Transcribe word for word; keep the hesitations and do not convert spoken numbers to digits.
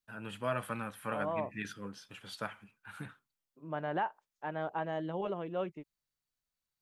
انا مش بعرف انا اتفرج على الجيم اه بلايز خالص، مش بستحمل. ما انا لا، انا انا اللي هو الهايلايتد